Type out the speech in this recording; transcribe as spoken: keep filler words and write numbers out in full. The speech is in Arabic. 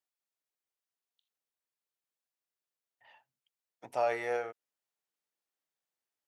طيب